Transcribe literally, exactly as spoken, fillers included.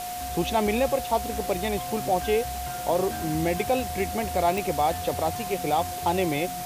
सूचना मिलने पर छात्र के परिजन स्कूल पहुंचे और मेडिकल ट्रीटमेंट कराने के बाद चपरासी के खिलाफ थाने में